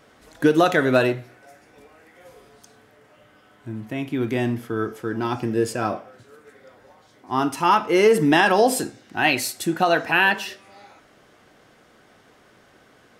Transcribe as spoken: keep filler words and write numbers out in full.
Good luck, everybody. And thank you again for, for knocking this out. On top is Matt Olson. Nice. Two-color patch.